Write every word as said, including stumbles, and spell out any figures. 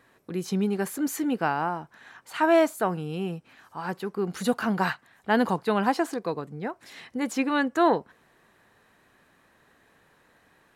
우리 지민이가 씀씀이가 사회성이 아, 조금 부족한가 라는 걱정을 하셨을 거거든요. 근데 지금은 또